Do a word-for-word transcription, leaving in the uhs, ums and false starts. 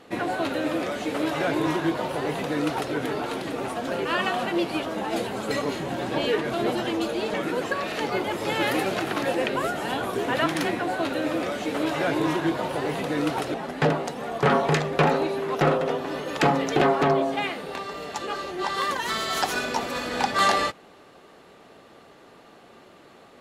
À l'après-midi, je crois. Et quand vous aurez midi, vous ne levez pas. Alors peut-être entre deux.